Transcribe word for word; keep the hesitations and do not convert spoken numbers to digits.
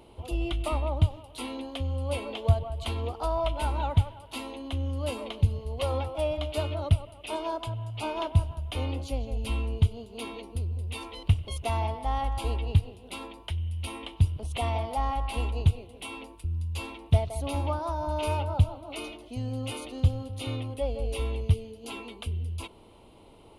Keep on doing what you all are doing. You will end up, up, up in chains. The skylighting, the skylighting. That's what you do today.